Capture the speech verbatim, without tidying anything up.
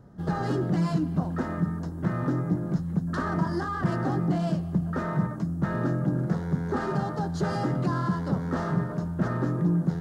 In tempo a ballare con te, quando t'ho cercato